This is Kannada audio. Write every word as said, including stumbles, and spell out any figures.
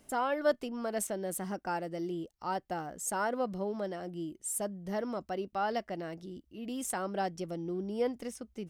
ಸಾಳ್ವ ತಿಮ್ಮರಸನ ಸಹಕಾರದಲ್ಲಿ ಆತ ಸಾರ್ವಭೌಮನಾಗಿ ಸದ್ಧರ್ಮ ಪರಿಪಾಲಕನಾಗಿ ಇಡೀ ಸಾಮ್ರಾಜ್ಯವನ್ನು ನಿಯಂತ್ರಿಸುತ್ತಿದ್ದ.